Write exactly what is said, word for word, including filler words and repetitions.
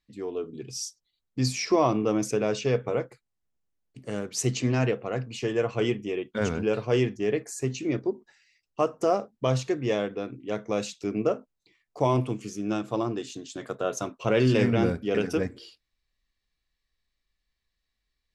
ediyor olabiliriz. Biz şu anda mesela şey yaparak, e, seçimler yaparak, bir şeylere hayır diyerek, içgüdülere Evet. hayır diyerek seçim yapıp, hatta başka bir yerden yaklaştığında kuantum fiziğinden falan da işin içine katarsan paralel evren Şimdi yaratıp kelebek